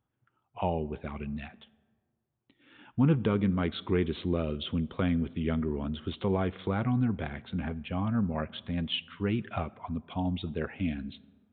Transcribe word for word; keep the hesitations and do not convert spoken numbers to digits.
all without a net. One of Doug and Mike's greatest loves when playing with the younger ones was to lie flat on their backs and have John or Mark stand straight up on the palms of their hands